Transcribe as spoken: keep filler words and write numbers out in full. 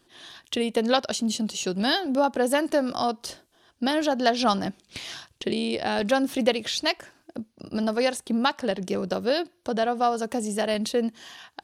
czyli ten lot osiemdziesiąty siódmy, była prezentem od męża dla żony. Czyli John Friedrich Schneck, nowojorski makler giełdowy, podarował z okazji zaręczyn